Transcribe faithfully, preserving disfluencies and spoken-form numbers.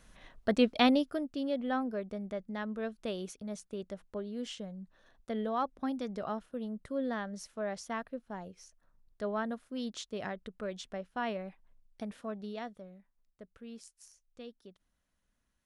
But if any continued longer than that number of days in a state of pollution, the law appointed the offering two lambs for a sacrifice, the one of which they are to purge by fire, and for the other the priests take it.